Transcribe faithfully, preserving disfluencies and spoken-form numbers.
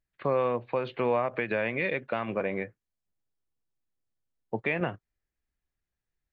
First वहां पे जाएंगे, एक काम करेंगे। ओके ना?